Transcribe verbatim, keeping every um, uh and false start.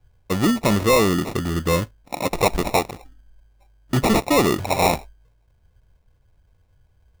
Один понравились тогда. Отправь писать. И ты скажешь.